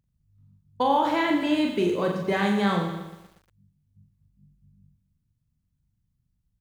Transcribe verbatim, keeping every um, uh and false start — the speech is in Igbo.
Ọhịa n'ebe ọdịda anyanwụ.